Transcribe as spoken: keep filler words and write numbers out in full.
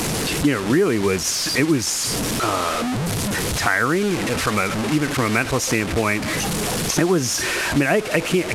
you know, really was, it was uh, tiring from a, even from a mental standpoint. It was, I mean, I, I can't,